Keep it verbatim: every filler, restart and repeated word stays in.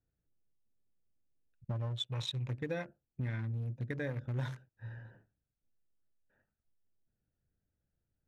خلاص بس انت كده يعني انت كده خلاص.